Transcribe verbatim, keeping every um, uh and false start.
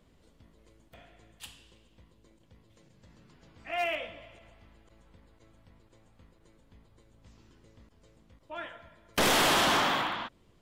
Aim! Fire!